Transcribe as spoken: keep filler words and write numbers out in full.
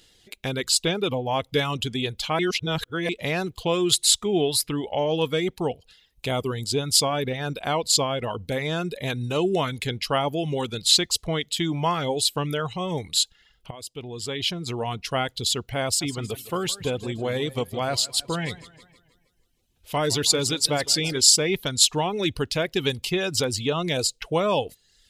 and extended a lockdown to the entire country and closed schools through all of April. Gatherings inside and outside are banned, and no one can travel more than six point two miles from their homes. Hospitalizations are on track to surpass even the first deadly wave of last spring. Pfizer says its vaccine is safe and strongly protective in kids as young as twelve.